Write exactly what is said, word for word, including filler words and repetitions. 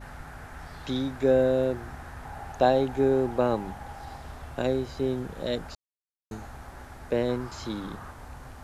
Tiger Tigerbalm Hygin X Pansy